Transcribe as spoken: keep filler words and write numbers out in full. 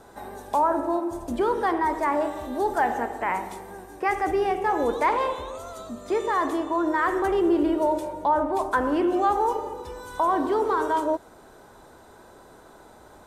और वो जो करना चाहे वो कर सकता है। क्या कभी ऐसा होता है जिस आदमी को नागमणि मिली हो और वो अमीर हुआ हो और जो मांगा हो